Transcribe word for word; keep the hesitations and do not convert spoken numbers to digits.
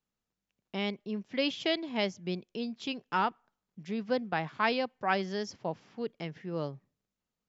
and inflation has been inching up driven by higher prices for food and fuel